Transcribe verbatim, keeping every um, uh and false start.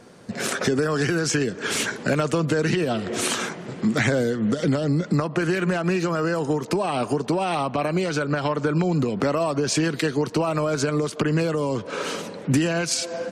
¿Qué tengo que decir? Es una tontería. Eh, no, no pedirme a mí que me veo Courtois. Courtois para mí es el mejor del mundo, pero decir que Courtois no es en los primeros diez